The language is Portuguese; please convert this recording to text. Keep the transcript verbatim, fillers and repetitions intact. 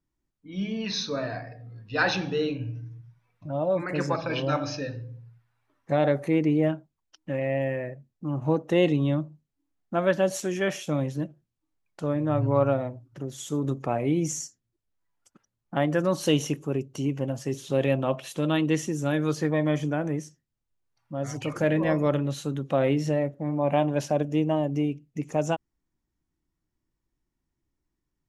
Isso, é. Viagem bem. Oh, Como é que eu coisa posso ajudar boa. você? Cara, eu queria é, um roteirinho, na verdade, sugestões, né? Tô indo Uhum. agora pro sul do país. Ainda não sei se Curitiba, não sei se Florianópolis, estou na indecisão e você vai me ajudar nisso. Mas Ah, eu tô show de querendo ir bola. agora no sul do país, é comemorar aniversário de, na- de, de casamento.